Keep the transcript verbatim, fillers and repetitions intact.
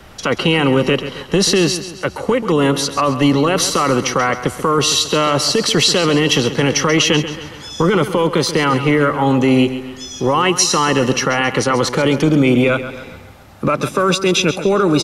I can with it. This is a quick glimpse of the left side of the track, the first uh, six or seven inches of penetration. We're going to focus down here on the right side of the track as I was cutting through the media. About the first inch and a quarter, we